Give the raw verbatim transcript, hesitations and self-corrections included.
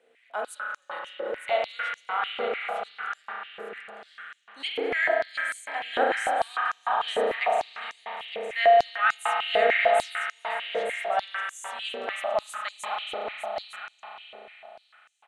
another small component executed that provides various functions like C plus plus.